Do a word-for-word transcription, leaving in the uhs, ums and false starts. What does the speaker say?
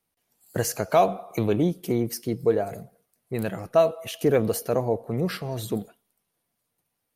Прискакав і велій київський болярин. Він реготав і шкірив до старого конюшого зуби: